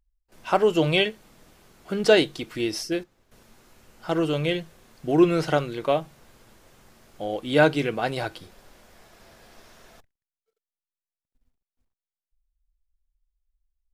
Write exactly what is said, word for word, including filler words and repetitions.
하루종일 혼자 있기 vs 하루종일 모르는 사람들과 어, 이야기를 많이 하기.